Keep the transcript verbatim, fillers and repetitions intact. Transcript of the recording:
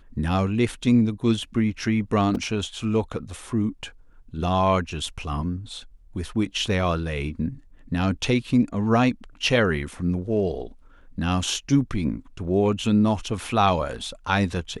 now lifting the gooseberry tree branches to look at the fruit, large as plums, with which they are laden, now taking a ripe cherry from the wall, now stooping towards a knot of flowers, either to